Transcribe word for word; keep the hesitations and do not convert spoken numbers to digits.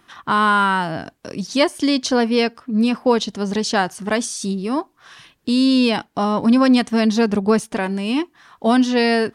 А если человек не хочет возвращаться в Россию, и э, у него нет вэ эн жэ другой страны, он же